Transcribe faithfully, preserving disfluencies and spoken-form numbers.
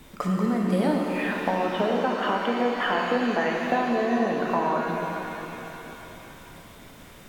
궁금한데요. 어, 저희가 가기를 잡은 날짜는 어,